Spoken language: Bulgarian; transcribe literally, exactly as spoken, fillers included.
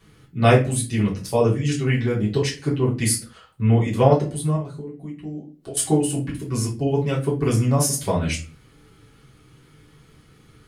най-позитивната. Това да видиш други гледни точки като артист. Но и двамата познаваме хора, които по-скоро се опитват да запълват някаква празнина с това нещо.